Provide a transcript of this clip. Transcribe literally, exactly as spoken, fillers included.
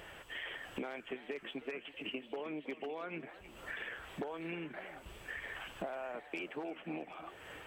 neunzehnhundertsechsundsechzig in Bonn geboren. Bonn, äh, Beethoven